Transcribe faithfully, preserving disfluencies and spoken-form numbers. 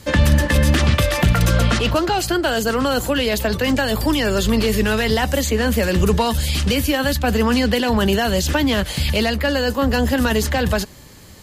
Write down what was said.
Y Cuenca ostenta desde el uno de julio y hasta el treinta de junio de dos mil diecinueve la presidencia del Grupo de Ciudades Patrimonio de la Humanidad de España. El alcalde de Cuenca, Ángel Mariscal,